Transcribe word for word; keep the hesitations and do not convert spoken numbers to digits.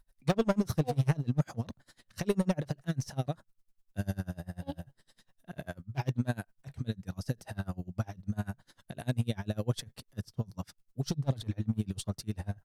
قبل ما ندخل في هذا المحور خلينا نعرف الآن سارة آه آه بعد ما أكملت دراستها وبعد ما الآن هي على وشك تتوظف، وش الدرجة العلمية اللي وصلتي لها